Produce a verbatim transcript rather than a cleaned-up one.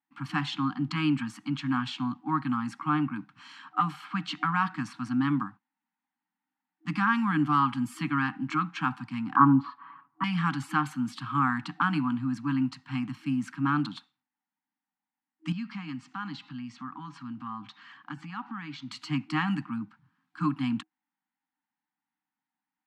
professional and dangerous international organised crime group, of which Arrakis was a member. The gang were involved in cigarette and drug trafficking, and they had assassins to hire to anyone who was willing to pay the fees commanded. The U K and Spanish police were also involved, as the operation to take down the group, codenamed